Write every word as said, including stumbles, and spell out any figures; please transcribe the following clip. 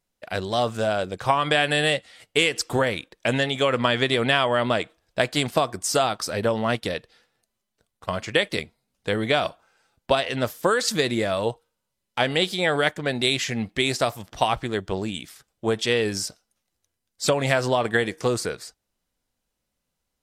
I love the the combat in it. It's great. And then you go to my video now where I'm like, that game fucking sucks. I don't like it. Contradicting. There we go. But in the first video, I'm making a recommendation based off of popular belief, which is Sony has a lot of great exclusives.